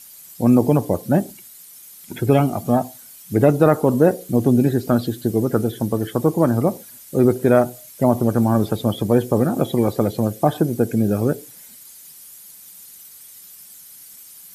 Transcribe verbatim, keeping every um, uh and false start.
অন্য কোনো পথ নেই। সুতরাং আপনারা বিদআত যারা করবে, নতুন জিনিস ইসলামের সৃষ্টি করবে, তাদের সম্পর্কে সতর্কবাণী হলো ওই ব্যক্তিরা কিয়ামতের মাঠে মহানবী সাল্লাল্লাহু আলাইহি ওয়াসাল্লামের সুপারিশ পাবে না। রাসূলুল্লাহ সাল্লাল্লাহু আলাইহি ওয়াসাল্লামের পাশে তাদেরকে নিয়ে যাওয়া হবে।